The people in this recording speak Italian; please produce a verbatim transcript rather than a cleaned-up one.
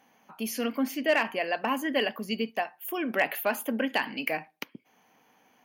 sono considerati alla base della cosiddetta full breakfast britannica.